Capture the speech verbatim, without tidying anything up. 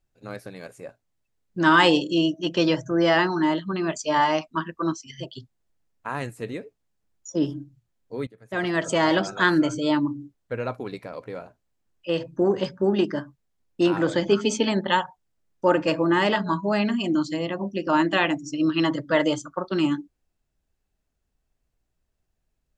no es universidad. No, y, y, y que yo estudiara en una de las universidades más reconocidas de aquí. Ah, ¿en serio? Sí, Uy, yo pensé la que era súper Universidad de los privada la Andes se llama. ¿Pero era pública o privada? Es, pu- es pública. E Ah, incluso es bueno. difícil entrar porque es una de las más buenas y entonces era complicado entrar. Entonces imagínate, perdí esa oportunidad.